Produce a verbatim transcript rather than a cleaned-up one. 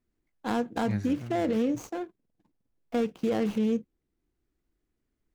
A, a Exatamente. diferença é que a gente